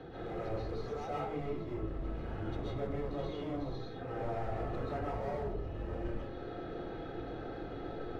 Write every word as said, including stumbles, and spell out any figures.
As pessoas sabem aí que antigamente nós tínhamos uh, o carnaval